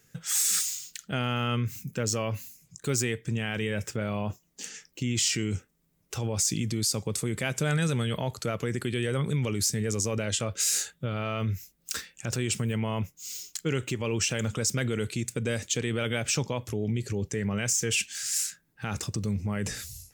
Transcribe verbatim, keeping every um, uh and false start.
Ez a középnyár, illetve a késő tavaszi időszakot fogjuk áttalálni. Ezért mondjuk aktuál politika, hogy ugye nem valószínű, hogy ez az adás a, hát hogy is mondjam, a örökké valóságnak lesz megörökítve, de cserébe legalább sok apró mikro téma lesz, és hát ha tudunk majd